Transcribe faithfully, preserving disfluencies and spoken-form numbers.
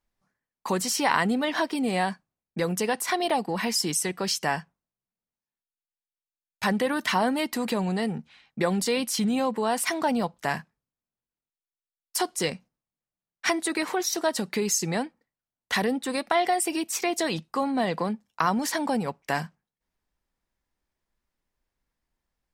거짓이 아님을 확인해야 명제가 참이라고 할 수 있을 것이다. 반대로 다음의 두 경우는 명제의 진위 여부와 상관이 없다. 첫째, 한쪽에 홀수가 적혀 있으면 다른 쪽에 빨간색이 칠해져 있건 말건 아무 상관이 없다.